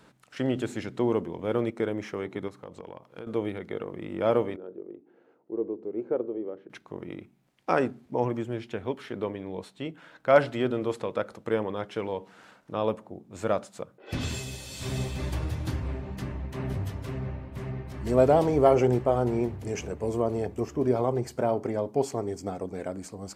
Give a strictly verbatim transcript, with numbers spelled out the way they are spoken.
Všimnite si, že to urobilo Veronike Remišovej, keď dochádzala, Edovi Hegerovi, Jarovi Naďovi, urobil to Richardovi Vašečkovi. Aj mohli by sme ešte hlbšie do minulosti. Každý jeden dostal takto priamo na čelo nálepku zradca. Milé dámy, vážení páni, dnešné pozvanie do štúdia hlavných správ prijal poslanec Národnej rady Slovenskej